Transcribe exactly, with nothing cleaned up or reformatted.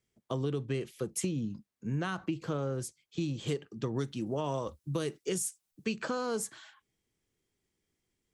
a little bit fatigued, not because he hit the rookie wall, but it's because